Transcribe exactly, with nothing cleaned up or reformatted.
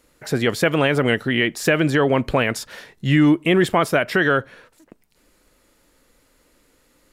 says you have seven lands, I'm going to create seven zero one plants. You, in response to that trigger,